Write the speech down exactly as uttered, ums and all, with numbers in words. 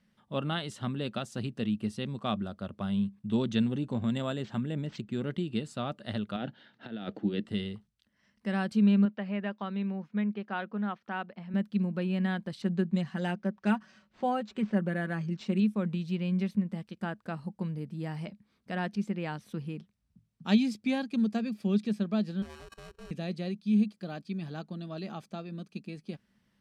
और न इस हमले का सही तरीके से मुकाबला कर पाईं। दो जनवरी को होने वाले इस हमले में सिक्योरिटी के सात एहलकार हलाक हुए थे। कराची में मुत्तहिदा कौमी मूवमेंट के कारकुन आफ्ताब अहमद की मुबैना तशद्दुद में हलाकत का फौज के सरबराह राहिल शरीफ और डीजी रेंजर्स ने तहकीकात का हुक्म दे दिया है। कराची से रियाज Suhail. I S P R के मुताबिक फौज के सरबराह जनरल हिदायत जारी की है कि कराची में हलाक होने वाले आफ्ताब अहमद के केस की